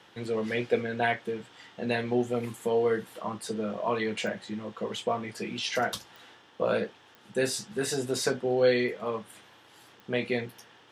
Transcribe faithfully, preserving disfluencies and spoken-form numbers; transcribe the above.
or make them inactive, and then move them forward onto the audio tracks, you know, corresponding to each track. But this this is the simple way of making